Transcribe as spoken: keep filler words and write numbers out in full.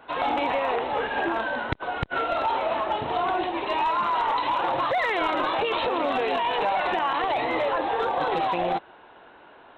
Hindi din.